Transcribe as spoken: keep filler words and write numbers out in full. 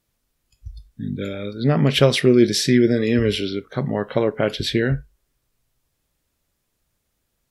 And uh, there's not much else really to see within the image. There's a couple more color patches here.